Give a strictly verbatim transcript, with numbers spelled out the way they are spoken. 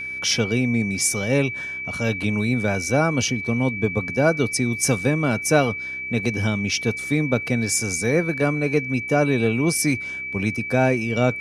קשרים עם ישראל. אחרי הגינויים והזעם, השלטונות בבגדד הוציאו צווי מעצר נגד המשתתפים בכנס הזה, וגם נגד מיטל אל-אלוסי, פוליטיקאי עיראקי